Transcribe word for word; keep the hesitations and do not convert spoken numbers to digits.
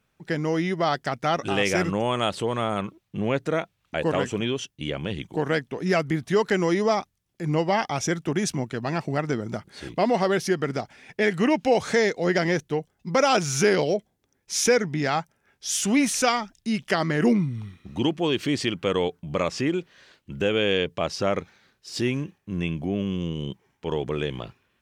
que no iba a acatar. Le a hacer... ganó a la zona nuestra, a Correcto. Estados Unidos y a México. Correcto. Y advirtió que no iba, no va a hacer turismo, que van a jugar de verdad. Sí. Vamos a ver si es verdad. El grupo G, oigan esto, Brasil, Serbia, Suiza y Camerún. Grupo difícil, pero Brasil debe pasar sin ningún problema.